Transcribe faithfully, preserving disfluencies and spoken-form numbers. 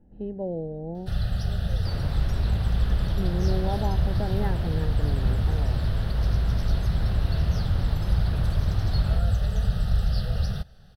พี่โบหนูรู้ว่าบอสเขาจะไม่อยากทำงานกับหนูตลอด